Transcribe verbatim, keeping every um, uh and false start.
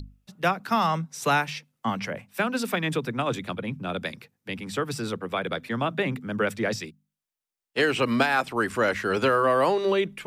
dot com slash entree. Found as a financial technology company, not a bank. Banking services are provided by Piermont Bank, member F D I C. Here's a math refresher. There are only